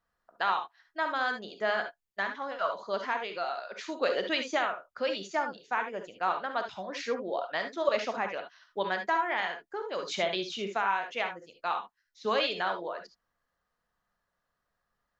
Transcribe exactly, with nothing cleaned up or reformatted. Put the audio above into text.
到，那么你的男朋友和他这个出轨的对象可以向你发这个警告，那么同时我们作为受害者，我们当然更有权利去发这样的警告。所以呢，我